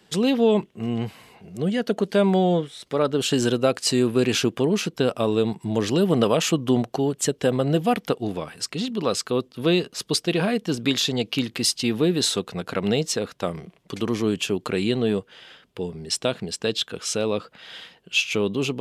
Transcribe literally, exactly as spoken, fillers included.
Можливо, ну я таку тему, порадившись з редакцією, вирішив порушити, але, можливо, на вашу думку, ця тема не варта уваги. Скажіть, будь ласка, от ви спостерігаєте збільшення кількості вивісок на крамницях, там, подорожуючи Україною, по містах, містечках, селах, що дуже